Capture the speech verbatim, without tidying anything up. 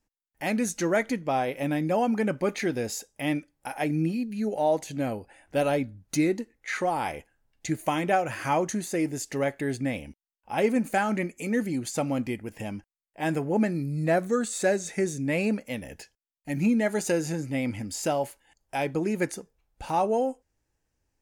and is directed by, and I know I'm going to butcher this, and I need you all to know that I did try to find out how to say this director's name. I even found an interview someone did with him, and the woman never says his name in it. And he never says his name himself. I believe it's Paavo